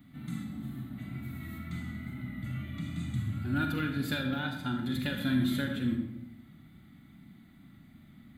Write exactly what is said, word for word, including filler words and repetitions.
And that's what it just said last time. It just kept saying searching.